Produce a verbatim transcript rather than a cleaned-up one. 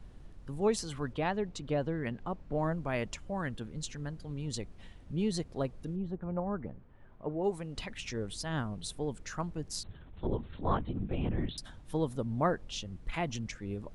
The voices were gathered together and upborne by a torrent of instrumental music, music like the music of an organ, a woven texture of sounds, full of trumpets, full of flaunting banners, full of the march and pageantry of